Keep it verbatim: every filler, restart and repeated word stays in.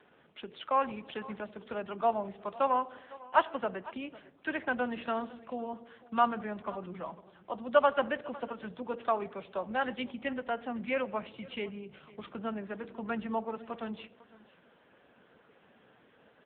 przedszkoli, przez infrastrukturę drogową i sportową, aż po zabytki, których na Dolnym Śląsku mamy wyjątkowo dużo. Odbudowa zabytków to proces długotrwały i kosztowny, ale dzięki tym dotacjom wielu właścicieli uszkodzonych zabytków będzie mogło rozpocząć